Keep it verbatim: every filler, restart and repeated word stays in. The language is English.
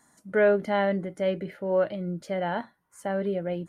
broke down the day before in Jeddah, Saudi Arabia.